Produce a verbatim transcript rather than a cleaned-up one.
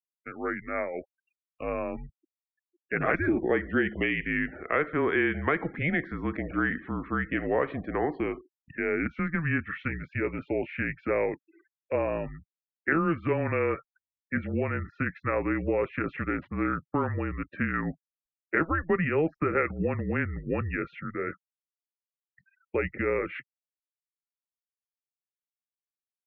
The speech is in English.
right now. Um, and I just like Drake May, dude. I feel, and Michael Penix is looking great for freaking Washington also. Yeah, it's just going to be interesting to see how this all shakes out. Um, Arizona is one and six now. They lost yesterday, so they're firmly in the two. Everybody else that had one win won yesterday. Like, uh,